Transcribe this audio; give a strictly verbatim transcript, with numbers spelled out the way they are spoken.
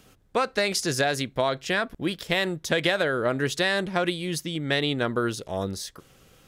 But thanks to Zazie PogChamp, we can together understand how to use the many numbers on screen.